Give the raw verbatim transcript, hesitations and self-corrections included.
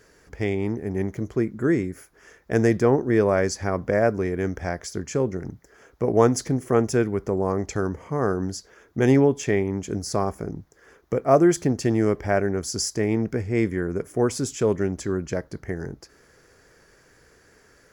pain and incomplete grief, and they don't realize how badly it impacts their children. But once confronted with the long-term harms, many will change and soften. But others continue a pattern of sustained behavior that forces children to reject a parent.